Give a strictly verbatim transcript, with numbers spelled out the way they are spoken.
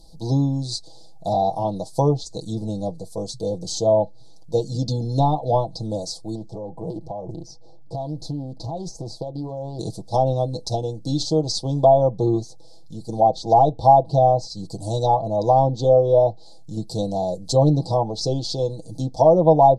blues uh, on the first, the evening of the first day of the show, that you do not want to miss. We throw great parties. Come to Tice this February. If you're planning on attending, be sure to swing by our booth. You can watch live podcasts. You can hang out in our lounge area. You can uh, join the conversation and be part of a live